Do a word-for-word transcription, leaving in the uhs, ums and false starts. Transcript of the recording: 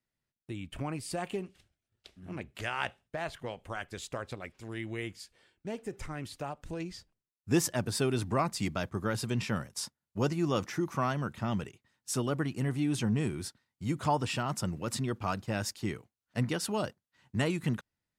The twenty-second, mm. oh, my God, basketball practice starts in like three weeks. Make the time stop, please. This episode is brought to you by Progressive Insurance. Whether you love true crime or comedy, celebrity interviews or news, you call the shots on what's in your podcast queue. And guess what? Now you can